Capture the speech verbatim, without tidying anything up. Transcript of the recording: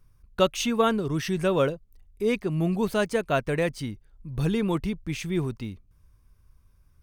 कक्षीवान ऋषीजवळ एक मुंगसाच्या कातड्याची भली मोठी पिशवी होती.